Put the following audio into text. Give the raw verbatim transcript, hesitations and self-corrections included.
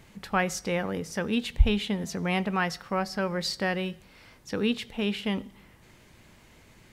twice daily. So each patient is a randomized crossover study. So each patient